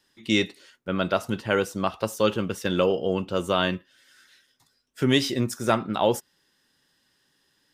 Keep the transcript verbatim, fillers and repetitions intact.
geht, wenn man das mit Harrison macht. Das sollte ein bisschen low-ownter sein. Für mich insgesamt ein Aus